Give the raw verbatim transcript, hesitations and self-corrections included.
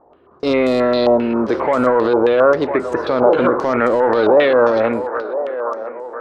in the corner over there. He picked this one up in the corner over there, and